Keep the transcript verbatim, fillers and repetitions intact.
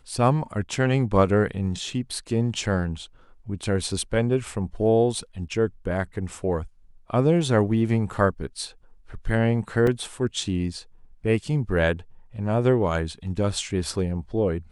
Some are churning butter in sheepskin churns, which are suspended from poles and jerked back and forth. Others are weaving carpets, preparing curds for cheese, baking bread, and otherwise industriously employed.